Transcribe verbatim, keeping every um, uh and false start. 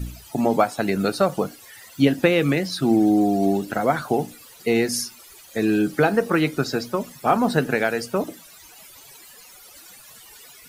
cómo va saliendo el software. Y el P M, su trabajo es, el plan de proyecto es esto, vamos a entregar esto,